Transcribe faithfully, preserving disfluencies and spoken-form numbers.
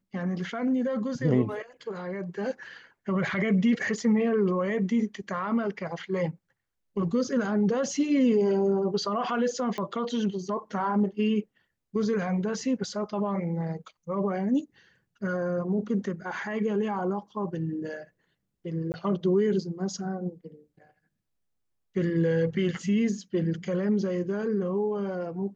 يعني الفني ده جزء مم. الروايات والحاجات ده، أو الحاجات دي، بحيث إن هي الروايات دي تتعمل كأفلام. والجزء الهندسي آه، بصراحة لسه ما فكرتش بالظبط هعمل إيه. الجزء الهندسي بس أنا طبعا كهرباء يعني. آه، ممكن تبقى حاجة ليها علاقة بال بالهاردويرز مثلا، بالبي ال سيز، بالكلام زي ده اللي هو